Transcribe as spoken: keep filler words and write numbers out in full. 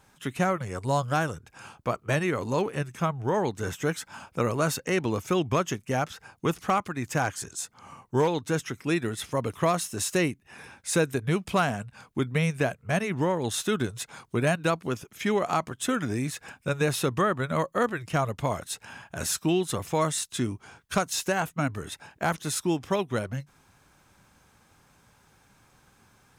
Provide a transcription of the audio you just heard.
County and Long Island, but many are low-income rural districts that are less able to fill budget gaps with property taxes. Rural district leaders from across the state said the new plan would mean that many rural students would end up with fewer opportunities than their suburban or urban counterparts, as schools are forced to cut staff members, after-school programming,